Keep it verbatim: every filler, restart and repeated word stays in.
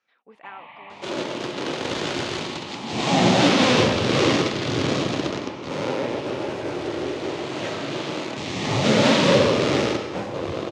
without going